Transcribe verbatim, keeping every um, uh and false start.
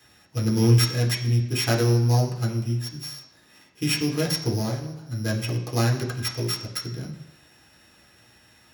When the moon steps beneath the shadow of Mount Angisus, he shall rest a while, and then shall climb the crystal steps again.